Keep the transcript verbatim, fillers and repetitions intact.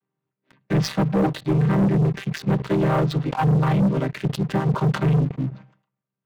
Es verbot den Handel mit Kriegsmaterial sowie Anleihen oder Kredite an Kontrahenten.